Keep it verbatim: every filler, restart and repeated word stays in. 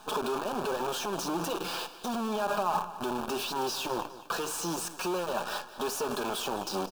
Notre domaine de la notion de dignité. Il n'y a pas de définition précise, claire de cette notion de dignité.